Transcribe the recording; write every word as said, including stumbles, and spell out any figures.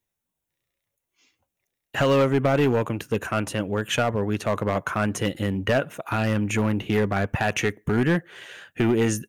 Hello, everybody. Welcome to the Content Workshop, where we talk about content in depth. I am joined here by Patrick Bruder, who is